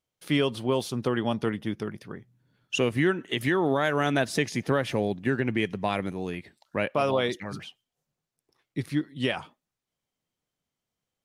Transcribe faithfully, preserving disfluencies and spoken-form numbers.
Fields, Wilson, thirty-one, thirty-two, thirty-three. So if you're if you're right around that sixty threshold, you're going to be at the bottom of the league, right? By the way, starters. if you yeah,